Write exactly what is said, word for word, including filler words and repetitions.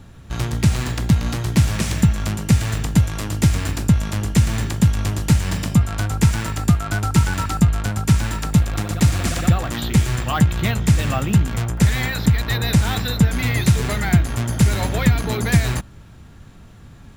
Galaxy, Clark Kent en la línea.